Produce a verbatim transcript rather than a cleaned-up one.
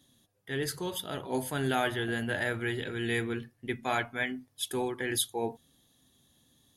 Telescopes are often larger than the average available department store telescope.